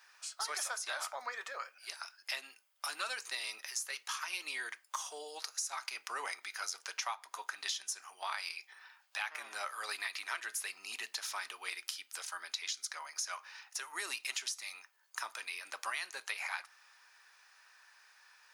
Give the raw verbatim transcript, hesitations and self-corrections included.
So I guess that's, yeah. that's one way to do it. Yeah. And another thing is they pioneered cold sake brewing because of the tropical conditions in Hawaii. Back mm. in the early nineteen hundreds, they needed to find a way to keep the fermentations going. So it's a really interesting company. And the brand that they had